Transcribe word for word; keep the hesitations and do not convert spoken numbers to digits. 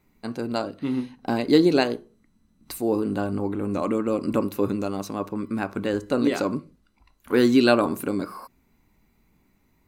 Inte hundar. Mm. Jag gillar två hundar någorlunda. Och då de, de två hundarna som var på, med på dejten liksom. Yeah. Och jag gillar dem för de är